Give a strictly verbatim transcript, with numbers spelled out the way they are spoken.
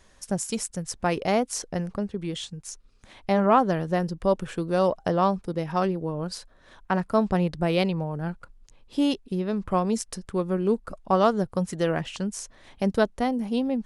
assistance by ads and contributions. And rather than the Pope should go alone to the holy wars, unaccompanied by any monarch, he even promised to overlook all other considerations and to attend him in